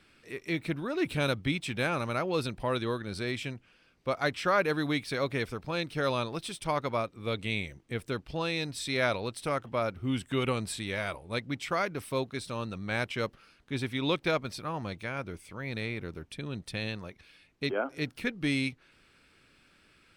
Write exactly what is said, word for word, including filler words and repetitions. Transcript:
it, it could really kind of beat you down. I mean, I wasn't part of the organization, but I tried every week to say, okay, if they're playing Carolina, let's just talk about the game. If they're playing Seattle, let's talk about who's good on Seattle. Like, we tried to focus on the matchup, because if you looked up and said, oh, my God, they're three and eight or they're two and ten, like, it, yeah. it could be